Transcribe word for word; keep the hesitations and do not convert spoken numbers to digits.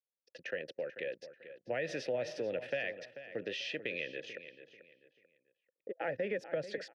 to transport goods. Why is this law still in effect for the shipping industry? I think it's best explained